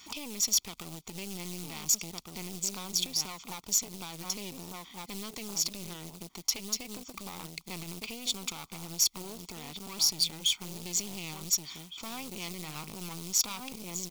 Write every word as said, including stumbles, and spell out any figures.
came Missus Pepper with the big mending basket, and ensconced herself opposite by the table, and nothing was to be heard but the tick-tick of the clock and an occasional dropping of a spool of thread or scissors from the busy hands, flying in and out among the stockings.